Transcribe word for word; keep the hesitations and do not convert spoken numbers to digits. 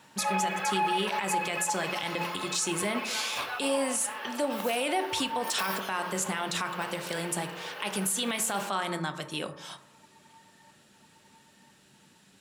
screams at the T V as it gets to like the end of each season is the way that people talk about this now and talk about their feelings. Like, I can see myself falling in love with you.